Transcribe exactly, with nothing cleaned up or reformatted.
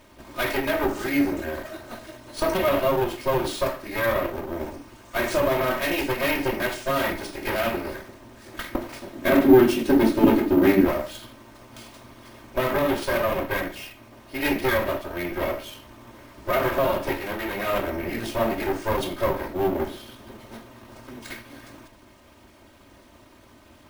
I could never breathe in there. Something about how those clothes sucked the air out of the room. I tell my mom, anything, anything, that's fine, just to get out of there. Afterwards, she took us to look at the raindrops. My brother sat on a bench. He didn't care about the raindrops. Robert Hall had taken everything out of him, and he just wanted to get a frozen Coke at Woolworths.